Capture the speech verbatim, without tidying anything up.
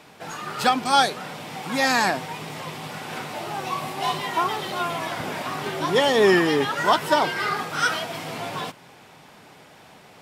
Jump high. Yeah. Yay. What's up?